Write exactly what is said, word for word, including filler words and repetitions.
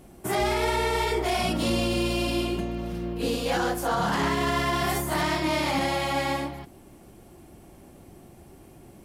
زندگی بیا تا